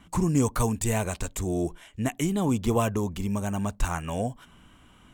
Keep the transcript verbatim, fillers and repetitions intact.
Nakuru nĩyo kaunti ya gatatũ na ĩna ũingĩ wa andũ ngiri magana matano